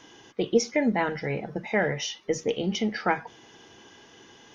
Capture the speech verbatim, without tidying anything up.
The eastern boundary of the parish is the ancient track.